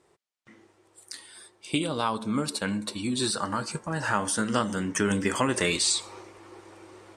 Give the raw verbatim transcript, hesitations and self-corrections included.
He allowed Merton to use his unoccupied house in London during the holidays.